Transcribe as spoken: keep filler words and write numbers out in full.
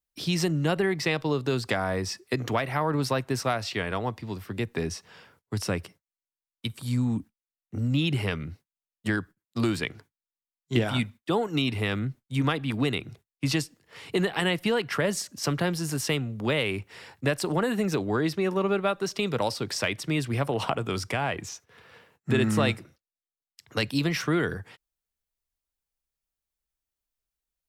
he's another example of those guys. And Dwight Howard was like this last year. I don't want people to forget this, where it's like, if you need him, you're losing. Yeah. If you don't need him, you might be winning. He's just, and, and I feel like Trez sometimes is the same way. That's one of the things that worries me a little bit about this team, but also excites me, is we have a lot of those guys that mm. it's like, like even Schroeder.